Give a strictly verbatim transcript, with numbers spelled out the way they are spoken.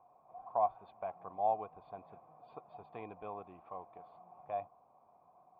across the spectrum, all with a sense of sustainability focus. Okay.